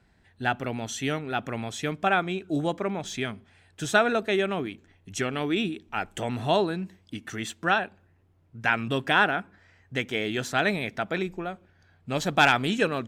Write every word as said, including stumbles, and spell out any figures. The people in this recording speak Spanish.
La promoción, la promoción para mí, hubo promoción. ¿Tú sabes lo que yo no vi? Yo no vi a Tom Holland y Chris Pratt dando cara de que ellos salen en esta película. No sé, para mí yo no,